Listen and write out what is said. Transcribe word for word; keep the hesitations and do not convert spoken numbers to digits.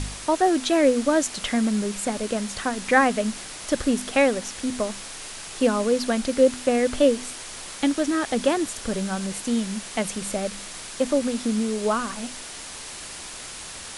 Although Jerry was determinedly set against hard driving to please careless people, he always went a good fair pace, and was not against putting on the steam, as he said, if only he knew why.